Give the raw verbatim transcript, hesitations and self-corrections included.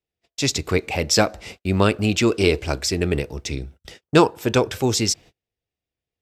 Just a quick heads up, you might need your earplugs in a minute or two. Not for Doctor Force's